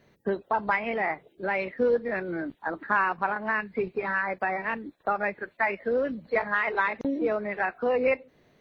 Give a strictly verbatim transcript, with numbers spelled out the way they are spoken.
ถึกปรับใหม่แหละไล่คืนอันค่าพลังงานที่เสียหายไปงั้นต้องได้ชดใช้คืนเสียหายหลายเที่ยวนี่ก็เคยเฮ็ด